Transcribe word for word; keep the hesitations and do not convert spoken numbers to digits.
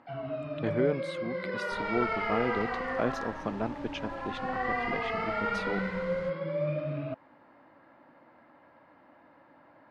Der Höhenzug ist sowohl bewaldet als auch von landwirtschaftlichen Ackerflächen überzogen.